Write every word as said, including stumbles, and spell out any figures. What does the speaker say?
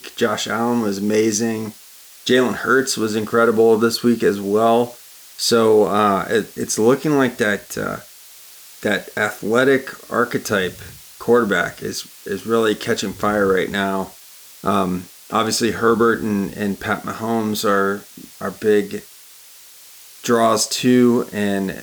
Josh Allen was amazing. Jalen Hurts was incredible this week as well. So uh, it, it's looking like that uh, that athletic archetype quarterback is is really catching fire right now. Um, obviously, Herbert and, and Pat Mahomes are are big draws too, and